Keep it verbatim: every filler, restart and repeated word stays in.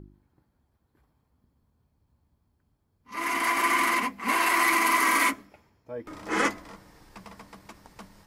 Take